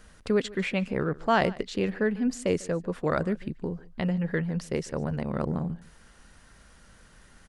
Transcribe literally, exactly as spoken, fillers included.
to which Grushenka replied that she had heard him say so before other people and had heard him say so when they were alone.